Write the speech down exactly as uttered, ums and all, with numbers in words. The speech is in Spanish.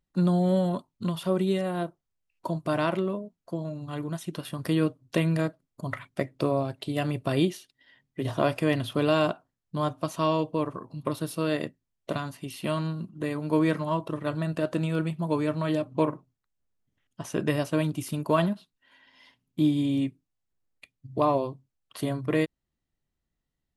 No, no sabría compararlo con alguna situación que yo tenga con respecto aquí a mi país. Pero ya sabes que Venezuela no ha pasado por un proceso de transición de un gobierno a otro. Realmente ha tenido el mismo gobierno ya por hace, desde hace veinticinco años. Y wow, siempre